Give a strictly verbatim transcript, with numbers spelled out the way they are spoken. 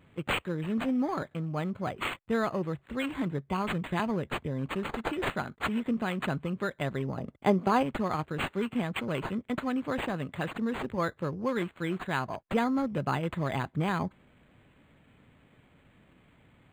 excursions, and more in one place. There are over three hundred thousand travel experiences to choose from, so you can find something for everyone. And Viator offers free cancellation and twenty-four seven customer support for worry-free travel. Download the Viator app now